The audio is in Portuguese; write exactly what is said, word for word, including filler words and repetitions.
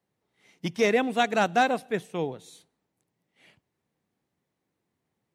e queremos agradar as pessoas.